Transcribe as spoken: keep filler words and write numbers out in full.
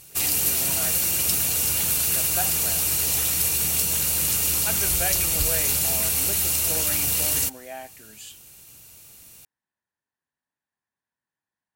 I've been banging away on liquid fluorine thorium reactors